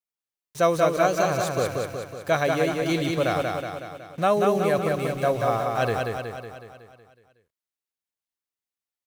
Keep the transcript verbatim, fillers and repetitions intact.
जावजाग्रा जाहाजफोर, गाहायै गेलीफोरा, नाव रौनियाफोरनि दावहा आरो